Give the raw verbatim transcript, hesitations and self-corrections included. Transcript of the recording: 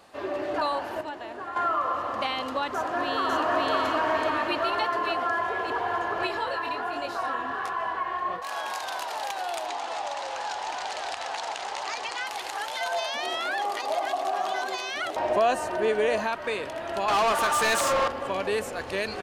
go further than what we we we think that we we, we hope we will finish soon. First, we very happy for our success for this again.